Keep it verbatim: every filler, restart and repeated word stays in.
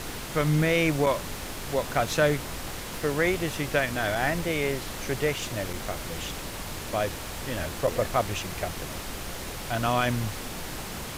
for me, what what comes. So, for readers who don't know, Andy is traditionally published by, you know, proper publishing company, and I'm